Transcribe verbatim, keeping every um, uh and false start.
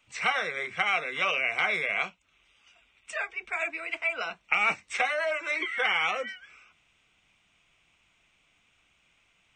terribly proud of your behaviour. Terribly proud of your inhaler? I'm terribly proud